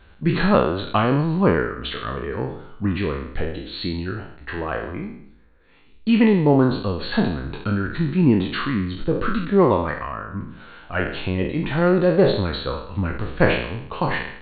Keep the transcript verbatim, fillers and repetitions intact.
Because I'm aware, Mister Armadale, rejoined Pedgift Senior dryly, even in moments of sentiment under convenient trees with a pretty girl on my arm, I can't entirely divest myself of my professional caution.